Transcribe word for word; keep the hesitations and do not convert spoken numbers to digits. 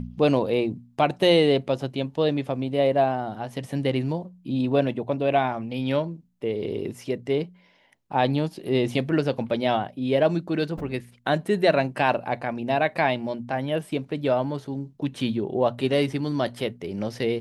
Bueno, eh, parte del pasatiempo de mi familia era hacer senderismo y bueno, yo cuando era niño de siete años eh, siempre los acompañaba y era muy curioso porque s- antes de arrancar a caminar acá en montañas siempre llevábamos un cuchillo o aquí le decimos machete, no sé